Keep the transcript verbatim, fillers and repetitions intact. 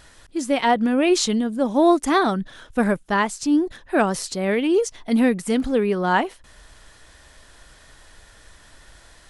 is the admiration of the whole town for her fasting, her austerities, and her exemplary life.